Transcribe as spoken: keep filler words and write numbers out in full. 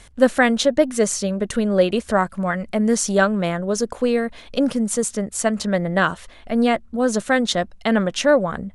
The friendship existing between Lady Throckmorton and this young man was a queer, inconsistent sentiment enough, and yet was a friendship, and a mature one.